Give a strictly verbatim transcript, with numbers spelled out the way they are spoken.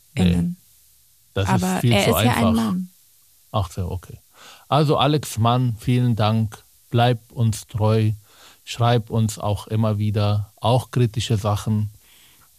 Nee, das Aber ist viel er zu ist einfach. Ja ein Mann. Ach so, okay. Also Alex Mann, vielen Dank. Bleib uns treu. Schreib uns auch immer wieder, auch kritische Sachen.